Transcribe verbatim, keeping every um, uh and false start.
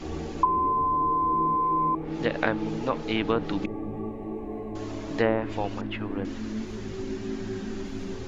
that I'm not able to be there for my children.